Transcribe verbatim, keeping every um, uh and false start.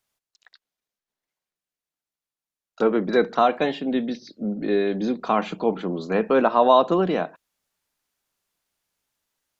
Tabii bir de Tarkan şimdi biz e, bizim karşı komşumuzda hep öyle hava atılır ya.